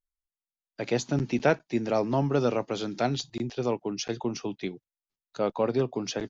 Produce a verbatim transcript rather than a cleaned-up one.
Aquesta entitat tindrà el nombre de representants dintre del Consell Consultiu, que acordi el Consell